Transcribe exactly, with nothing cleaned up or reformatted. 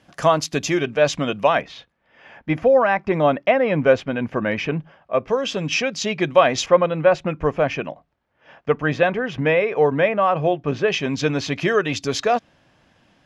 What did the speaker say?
constitute investment advice. Before acting on any investment information, a person should seek advice from an investment professional. The presenters may or may not hold positions in the securities discussed.